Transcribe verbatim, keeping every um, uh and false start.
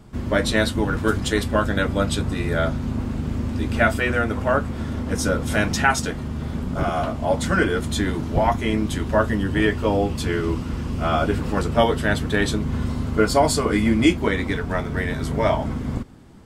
by chance go over to Burton Chase Park and have lunch at the uh, the cafe there in the park. It's a fantastic uh, alternative to walking, to parking your vehicle, to uh, different forms of public transportation. But it's also a unique way to get around the marina as well.